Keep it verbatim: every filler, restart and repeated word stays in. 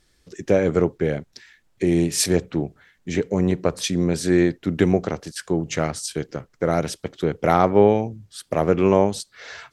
i té Evropě, i světu, že oni patří mezi tu demokratickou část světa, která respektuje právo, spravedlnost